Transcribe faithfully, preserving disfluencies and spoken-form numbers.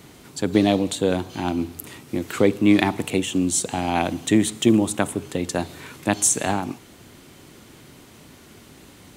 So being able to um, you know, create new applications, uh, do, do more stuff with data, that's um,